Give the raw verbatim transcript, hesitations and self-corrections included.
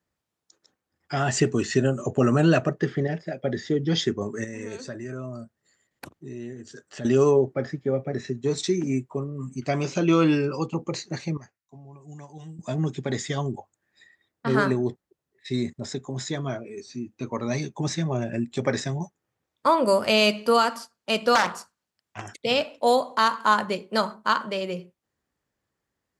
Ah, sí, pues hicieron, o por lo menos en la parte final se apareció Yoshi, pues, eh, Ujú. salieron, eh, sa- salió, parece que va a aparecer Yoshi y con y también salió el otro personaje más, como uno, uno, un- a uno que parecía hongo. Le, le Ajá. gustó, sí, no sé cómo se llama, eh, si te acordáis, ¿cómo se llama el que parecía hongo? Hongo, eh, Toad, eh, Toad. Ah, Toad. T O A A D. No, A D D.